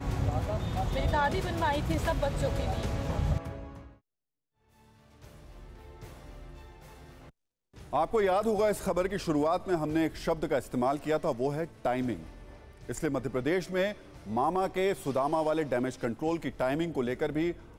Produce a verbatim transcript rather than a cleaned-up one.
मेरी दादी बनवाई थी सब बच्चों के लिए। आपको याद होगा इस खबर की शुरुआत में हमने एक शब्द का इस्तेमाल किया था, वो है टाइमिंग। इसलिए मध्य प्रदेश में मामा के सुदामा वाले डैमेज कंट्रोल की टाइमिंग को लेकर भी